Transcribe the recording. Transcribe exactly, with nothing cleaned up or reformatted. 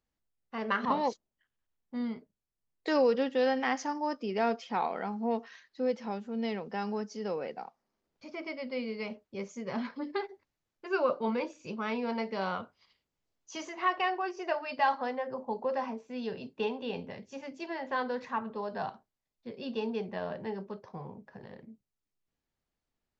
还蛮好吃。然后嗯，对，我就觉得拿香锅底料调，然后就会调出那种干锅鸡的味道。对对对对对对对，也是的。就是我我们喜欢用那个，其实它干锅鸡的味道和那个火锅的还是有一点点的，其实基本上都差不多的，就一点点的那个不同可能。